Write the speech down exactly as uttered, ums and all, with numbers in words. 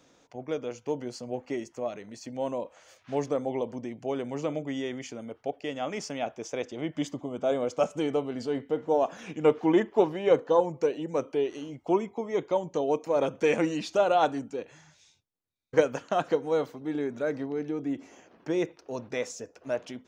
pogledaš, dobio sam ok stvari. Mislim, ono, možda je mogla bude i bolje, možda mogu i je više da me pokenja, ali nisam ja te sreće. Vi pišite u komentarima šta ste vi dobili iz ovih pekova i na koliko vi akaunta imate i koliko vi akaunta otvarate i šta radite. Draga moja familija i dragi moji ljudi, pet od deset. Znači,